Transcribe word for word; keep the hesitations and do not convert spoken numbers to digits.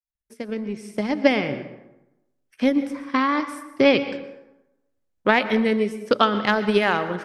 seventy-seven. Fantastic. Right? And then it's um, L D L,